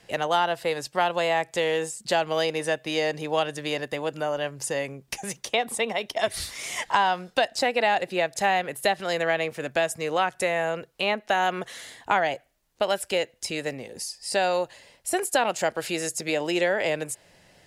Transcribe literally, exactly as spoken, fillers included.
And a lot of famous Broadway actors. John Mulaney's at the end. He wanted to be in it. They wouldn't let him sing because he can't sing, I guess. Um, but check it out if you have time. It's definitely in the running for the best new lockdown anthem. All right, but let's get to the news. So since Donald Trump refuses to be a leader and